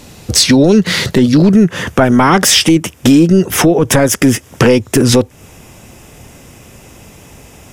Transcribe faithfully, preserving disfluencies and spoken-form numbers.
der Juden bei Marx steht gegen vorurteilsgeprägte Sozialismus.